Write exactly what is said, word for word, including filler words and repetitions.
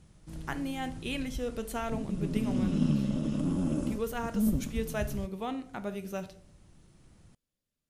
annähernd ähnliche Bezahlung und Bedingungen. Die U S A hat das Spiel zwei zu null gewonnen, aber wie gesagt,